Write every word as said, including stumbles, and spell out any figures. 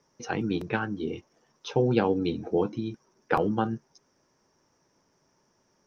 仔麵間野，粗幼麵果啲九蚊